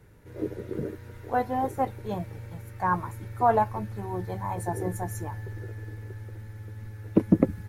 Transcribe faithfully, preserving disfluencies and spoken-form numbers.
Cuello de serpiente, escamas y cola contribuyen a esa sensación.